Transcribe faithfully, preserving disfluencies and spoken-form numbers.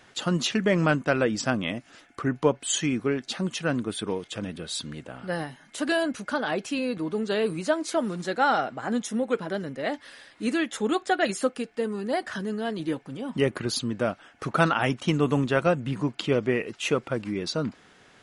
천칠백만 달러 이상의 불법 수익을 창출한 것으로 전해졌습니다. 네, 최근 북한 아이티 노동자의 위장 취업 문제가 많은 주목을 받았는데 이들 조력자가 있었기 때문에 가능한 일이었군요. 예, 그렇습니다. 북한 아이티 노동자가 미국 기업에 취업하기 위해선